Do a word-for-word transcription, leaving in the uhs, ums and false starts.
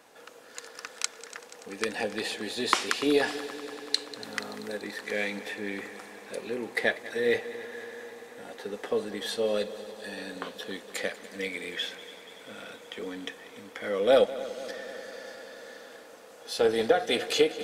We then have this resistor here, um, that is going to that little cap there uh, to the positive side, and the two cap negatives uh, joined in parallel. So the inductive kick